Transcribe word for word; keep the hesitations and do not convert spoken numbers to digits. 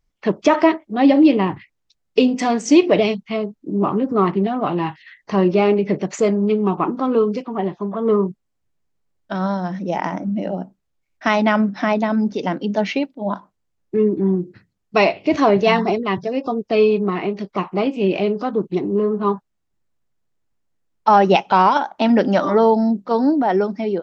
thực chất á, nó giống như là internship vậy đây, theo bọn nước ngoài thì nó gọi là thời gian đi thực tập sinh, nhưng mà vẫn có lương chứ không phải là không có lương. À, dạ em hiểu rồi. Hai năm, hai năm chị làm internship luôn ạ. Ừ, ừ. Vậy cái thời gian mà em làm cho cái công ty mà em thực tập đấy thì em có được nhận lương không? Ờ, dạ có, em được nhận lương cứng và lương theo dự